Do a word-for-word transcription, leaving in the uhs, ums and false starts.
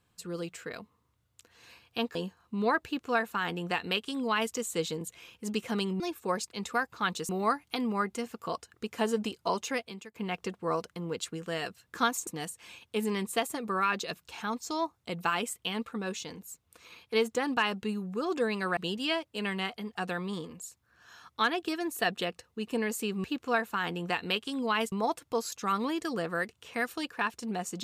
is really true. And more people are finding that making wise decisions is becoming forced into our consciousness more and more difficult because of the ultra-interconnected world in which we live. Consciousness is an incessant barrage of counsel, advice, and promotions. It is done by a bewildering array of media, internet, and other means. On a given subject, we can receive people are finding that making wise multiple strongly delivered, carefully crafted messages